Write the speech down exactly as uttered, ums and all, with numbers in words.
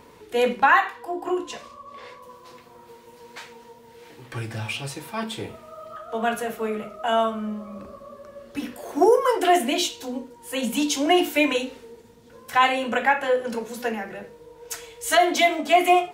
Te bat cu crucea. Păi da, așa se face. Bă, Marțel, foiule, um, păi cum îndrăznești tu să-i zici unei femei care e îmbrăcată într-o fustă neagră să îngenuncheze